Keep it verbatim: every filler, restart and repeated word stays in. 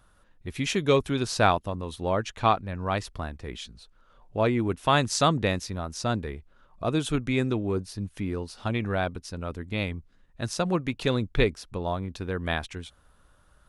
If you should go through the South on those large cotton and rice plantations, while you would find some dancing on Sunday, others would be in the woods and fields hunting rabbits and other game, and some would be killing pigs belonging to their masters.